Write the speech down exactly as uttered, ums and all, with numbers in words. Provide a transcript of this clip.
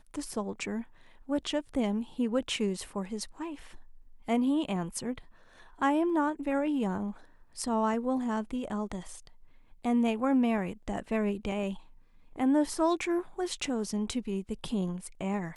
the soldier which of them he would choose for his wife. And he answered, I am not very young, so I will have the eldest. And they were married that very day. And the soldier was chosen to be the king's heir.